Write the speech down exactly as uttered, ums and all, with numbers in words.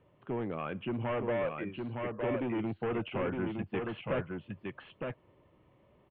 going on. Jim Harbaugh is Jim Harbaugh going to be leaving for the Chargers. It's expected. It's expected.